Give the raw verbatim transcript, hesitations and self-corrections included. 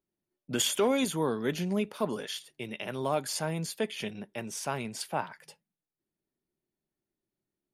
The stories were originally published in Analog Science Fiction and Science Fact.